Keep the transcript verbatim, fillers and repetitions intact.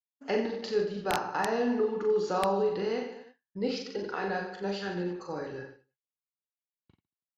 endete wie bei allen Nodosauridae nicht in einer knöchernen Keule.